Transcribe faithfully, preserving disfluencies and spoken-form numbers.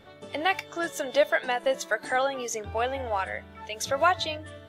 And that concludes some different methods for curling using boiling water. Thanks for watching!